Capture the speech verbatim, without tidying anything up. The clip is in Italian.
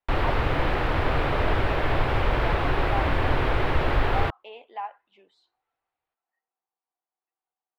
E la Jus.